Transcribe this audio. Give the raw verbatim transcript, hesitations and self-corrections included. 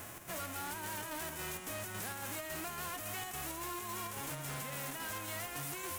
amar, nadie más que tú llena mi existencia.